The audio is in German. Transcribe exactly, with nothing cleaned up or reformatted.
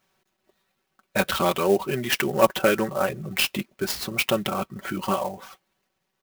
Er trat auch in die Sturmabteilung ein und stieg bis zum Standartenführer auf.